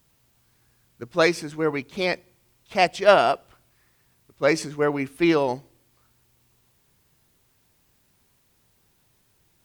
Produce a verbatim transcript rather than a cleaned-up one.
The places where we can't catch up, the places where we feel